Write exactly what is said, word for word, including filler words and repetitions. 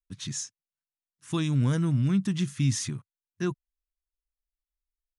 Foi um ano muito difícil. Eu